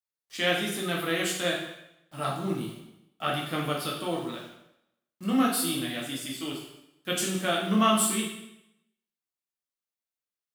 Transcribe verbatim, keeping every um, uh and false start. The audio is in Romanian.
Și a zis în evreiește, Rabunii, adică învățătorule. Nu mă ține, i-a zis Iisus, căci încă nu m-am suit